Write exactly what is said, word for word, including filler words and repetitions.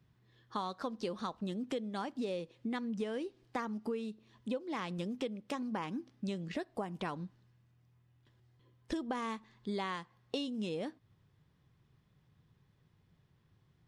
Họ không chịu học những kinh nói về năm giới, tam quy, vốn là những kinh căn bản nhưng rất quan trọng. Thứ ba là y nghĩa.